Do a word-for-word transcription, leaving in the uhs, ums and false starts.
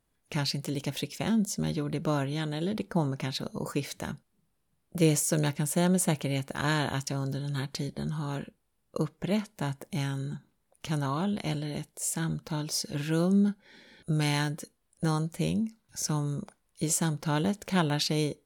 kanske inte lika frekvent som jag gjorde i början, eller det kommer kanske att skifta. Det som jag kan säga med säkerhet är att jag under den här tiden har upprättat en kanal eller ett samtalsrum med någonting som i samtalet kallar sig